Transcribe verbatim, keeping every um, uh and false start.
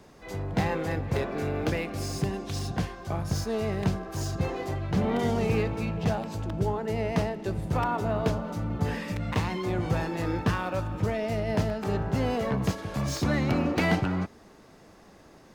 And it didn't make sense or sense. Mm, if you just wanted to follow and you're running out of presidents, sing it.